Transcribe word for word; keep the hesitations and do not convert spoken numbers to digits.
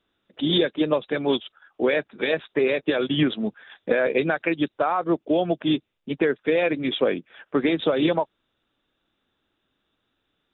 que aqui nós temos o S T F-alismo. É inacreditável como que interfere nisso aí, porque isso aí é uma